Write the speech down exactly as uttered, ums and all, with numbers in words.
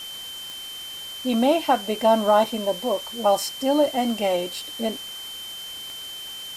He may have begun writing the book while still engaged in